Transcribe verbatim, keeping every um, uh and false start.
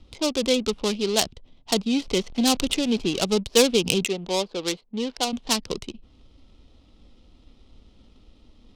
till the day before he left, had used this an opportunity of observing Adrian Borlsover's newfound faculty.